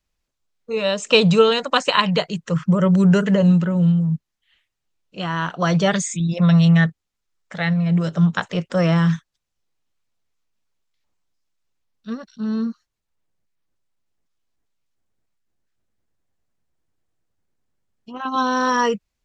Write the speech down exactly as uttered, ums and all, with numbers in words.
Ya, schedule-nya tuh pasti ada itu, Borobudur dan Bromo. Ya, wajar sih mengingat kerennya dua tempat itu ya. Mm-mm. Ya,